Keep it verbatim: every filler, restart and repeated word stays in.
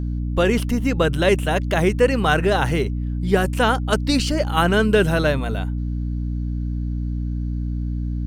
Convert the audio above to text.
परिस्थिती बदलायचा काहीतरी मार्ग आहे याचा अतिशय आनंद झालाय मला.